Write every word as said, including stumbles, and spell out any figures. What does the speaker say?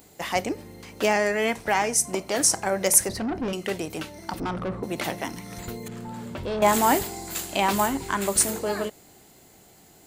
দেখাই দিম ইয়াৰে প্ৰাইস ডিটেইলছ আৰু ডেসক্ৰিপচনত লিংকটো দি দিম আপোনালোকৰ সুবিধাৰ কাৰণে এয়া মই এয়া মই আনবক্সিং কৰিবলৈ